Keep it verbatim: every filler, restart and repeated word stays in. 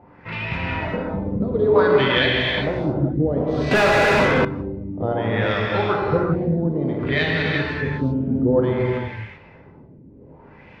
W M D X eleven point seven on a uh, overcurrent warning again. Gordy.